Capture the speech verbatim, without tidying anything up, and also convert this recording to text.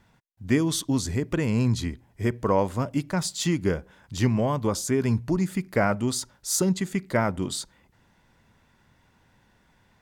Deus os repreende, reprova e castiga, de modo a serem purificados, santificados